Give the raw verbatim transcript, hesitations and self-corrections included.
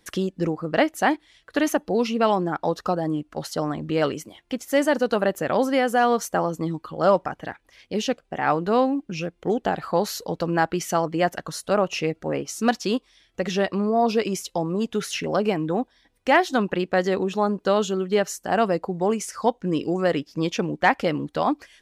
druh vrece, ktoré sa používalo na odkladanie posteľnej bielizne. Keď Cezar toto vrece rozviazal, vstala z neho Kleopatra. Je však pravdou, že Plutarchos o tom napísal viac ako storočie po jej smrti, takže môže ísť o mýtus či legendu. V každom prípade už len to, že ľudia v staroveku boli schopní uveriť niečomu takémuto,